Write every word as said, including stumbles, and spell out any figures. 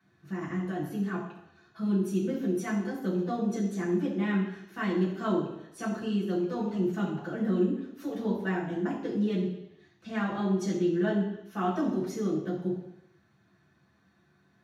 và an toàn sinh học. Hơn chín mươi phần trăm các giống tôm chân trắng Việt Nam phải nhập khẩu, trong khi giống tôm thành phẩm cỡ lớn phụ thuộc vào đánh bắt tự nhiên. Theo ông Trần Đình Luân, Phó Tổng cục trưởng Tổng cục